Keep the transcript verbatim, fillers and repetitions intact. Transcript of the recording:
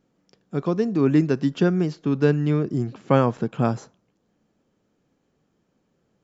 according to Lin the teacher made student kneel in front of the class